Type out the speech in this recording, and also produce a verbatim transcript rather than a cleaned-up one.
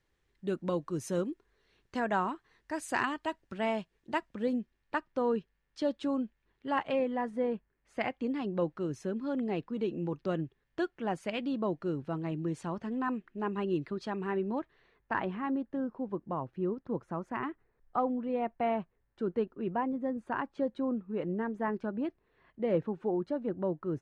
được bầu cử sớm. Theo đó, các xã Đắc Bre, Đắc Rinh, Đắc Tôi, Chơ Chun, La E La Dê sẽ tiến hành bầu cử sớm hơn ngày quy định một tuần, tức là sẽ đi bầu cử vào ngày mười sáu tháng năm năm hai nghìn không trăm hai mươi mốt tại hai mươi tư khu vực bỏ phiếu thuộc sáu xã. Ông Riepe, Chủ tịch Ủy ban Nhân dân xã Chơ Chun, huyện Nam Giang cho biết, để phục vụ cho việc bầu cử